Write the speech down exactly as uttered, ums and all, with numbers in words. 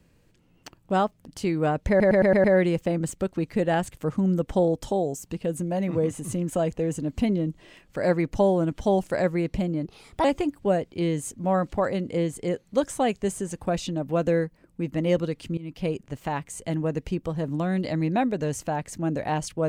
Well, to uh, par- par- parody a famous book, we could ask for whom the poll tolls, because in many ways it seems like there's an opinion for every poll and a poll for every opinion. But I think what is more important is it looks like this is a question of whether we've been able to communicate the facts and whether people have learned and remember those facts when they're asked what